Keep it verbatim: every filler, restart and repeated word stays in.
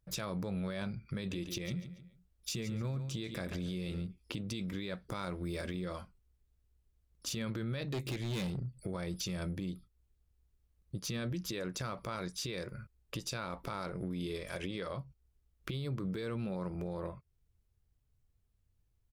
cawa bongwen me dieceng, ceng nongo tye ka ryeny ki digri apar wi aryo. Ceng bene medde ki ryeny wa i ceng abic. I ceng abicel cawa apar acel ki cawa apar wiye aryo, piny obedo muru muru.